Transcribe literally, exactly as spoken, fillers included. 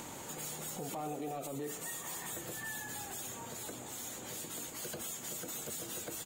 kung paano kinakabit.